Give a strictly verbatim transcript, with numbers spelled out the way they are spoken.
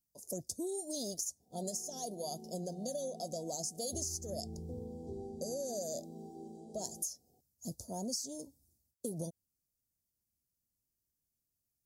for two weeks on the sidewalk in the middle of the Las Vegas Strip. Ugh. But I promise you, it won't.